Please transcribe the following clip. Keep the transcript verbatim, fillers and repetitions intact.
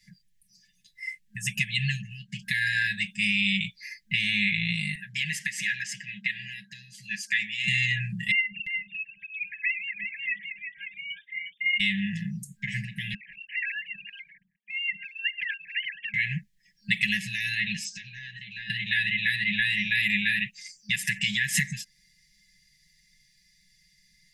Es de que bien neurótica, de que eh, bien especial, así como que no a todos les cae bien. Eh, eh, por ejemplo, cuando bueno, de que les ladre, les está ladre, ladre, ladre, ladre, ladre, ladre, ladre, y hasta que ya se acostumbra